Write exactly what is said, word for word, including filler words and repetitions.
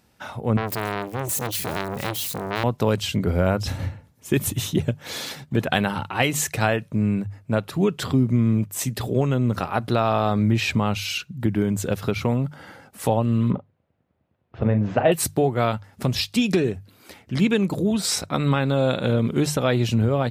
Und äh, wie es sich für einen echten Norddeutschen gehört, sitze ich hier mit einer eiskalten, naturtrüben Zitronen-Radler-Mischmasch-Gedöns-Erfrischung von, von den Salzburger, von Stiegl. Lieben Gruß an meine ähm, österreichischen Hörer.